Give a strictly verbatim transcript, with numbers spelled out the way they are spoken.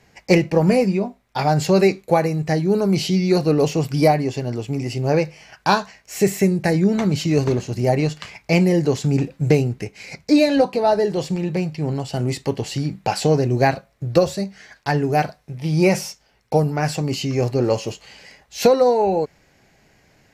El promedio avanzó de cuarenta y uno homicidios dolosos diarios en el dos mil diecinueve a sesenta y uno homicidios dolosos diarios en el dos mil veinte. Y en lo que va del dos mil veintiuno, San Luis Potosí pasó del lugar doce al lugar diez con más homicidios dolosos. Solo